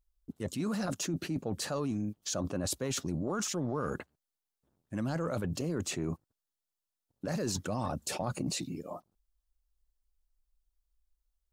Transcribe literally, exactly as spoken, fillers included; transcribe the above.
if you have two people tell you something, especially word for word, in a matter of a day or two, that is God talking to you.